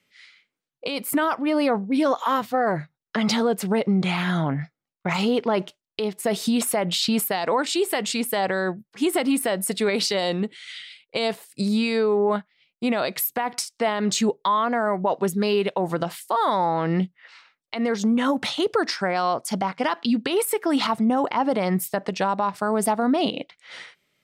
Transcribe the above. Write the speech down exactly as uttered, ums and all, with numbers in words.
it's not really a real offer until it's written down, right? Like it's a he said, she said, or she said, she said, or he said, he said situation. If you, you know, expect them to honor what was made over the phone and there's no paper trail to back it up, you basically have no evidence that the job offer was ever made.